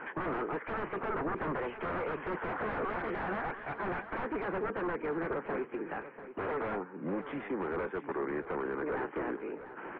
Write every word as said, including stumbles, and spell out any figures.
No, no, no, es que no sé cuándo mucho, hombre, es que, es que esto no hace nada a las prácticas de Guatemala, que es una cosa distinta. Nada, muchísimas gracias por venir esta mañana. Gracias a ti.